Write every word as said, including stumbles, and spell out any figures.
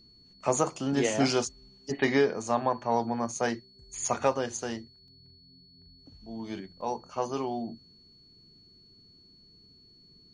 Қазақ тілінде yeah. сөз жасау етігі заман талабына сай, сақадай сай болу керек. Ал қазір ол